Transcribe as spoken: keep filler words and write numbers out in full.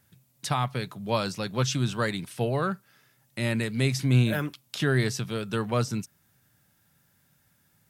topic was, like what she was writing for, and it makes me um, curious if it, there wasn't